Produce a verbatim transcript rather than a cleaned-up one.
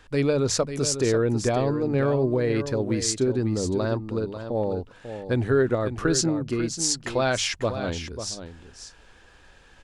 They led us up the stair and down the narrow way till we stood in the lamplit hall and heard our prison gates clash behind us.